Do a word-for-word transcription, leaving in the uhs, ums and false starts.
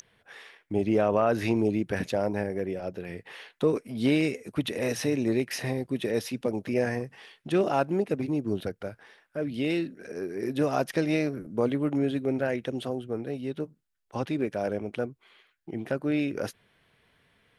मेरी आवाज़ ही मेरी पहचान है अगर याद रहे। तो ये कुछ ऐसे लिरिक्स हैं, कुछ ऐसी पंक्तियां हैं जो आदमी कभी नहीं भूल सकता। अब ये अ, जो आजकल ये बॉलीवुड म्यूजिक बन रहा है, आइटम सॉन्ग्स बन रहे हैं, ये तो बहुत ही बेकार है। मतलब इनका कोई